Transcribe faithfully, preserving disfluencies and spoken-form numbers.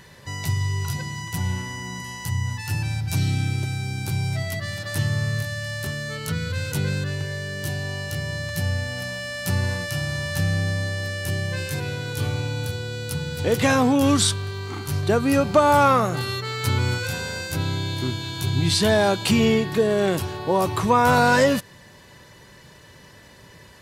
Ik ga huske, da vi var barn. Vi sad og kiggede over akvariet.